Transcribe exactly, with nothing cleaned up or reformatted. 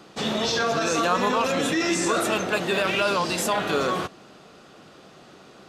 Il y a un moment, je me suis pris une botte sur une plaque de verglas en descente.